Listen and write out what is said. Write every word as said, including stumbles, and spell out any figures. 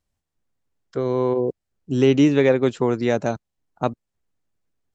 तो लेडीज वगैरह को छोड़ दिया था। अब